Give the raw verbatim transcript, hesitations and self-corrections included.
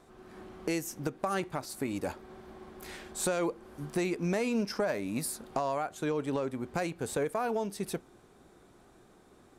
is the bypass feeder. So the main trays are actually already loaded with paper, so if I wanted to